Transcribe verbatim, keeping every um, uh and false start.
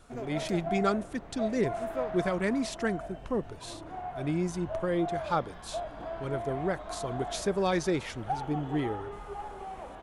She had been unfit to live, without any strength of purpose, an easy prey to habits, one of the wrecks on which civilization has been reared.